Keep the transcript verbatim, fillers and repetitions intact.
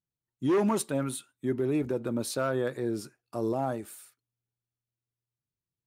You Muslims, you believe that the Messiah is alive.